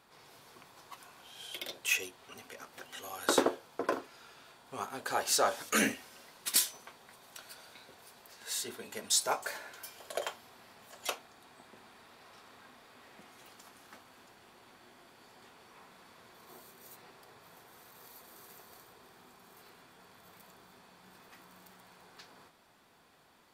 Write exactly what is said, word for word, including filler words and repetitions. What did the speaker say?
Cheap, nip it up with the pliers. Right, okay, so let's see if we can get them stuck.